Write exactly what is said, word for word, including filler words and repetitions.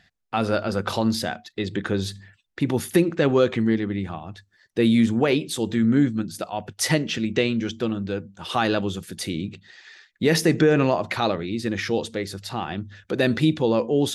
as a, as a concept is because people think they're working really, really hard. They use weights or do movements that are potentially dangerous done under high levels of fatigue. Yes, they burn a lot of calories in a short space of time, but then people are also